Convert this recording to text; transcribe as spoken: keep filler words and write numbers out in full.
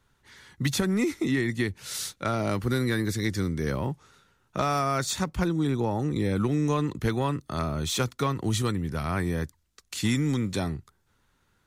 미쳤니? 예, 이렇게, 아, 보내는 게 아닌가 생각이 드는데요. 아, 샵팔구일공, 예, 롱건 백 원, 아, 샷건 오십 원입니다. 예, 긴 문장,